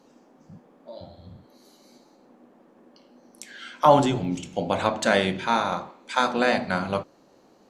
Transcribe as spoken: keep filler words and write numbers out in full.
เอาจริงผมผมประทับใจภาคภาคแรกนะแล้ว